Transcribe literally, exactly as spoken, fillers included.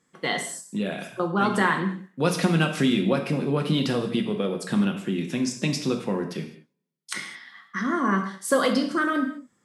this. Yeah. But well done. What's coming up for you? What can what can you tell the people about what's coming up for you? Things things to look forward to. Ah, so I do plan on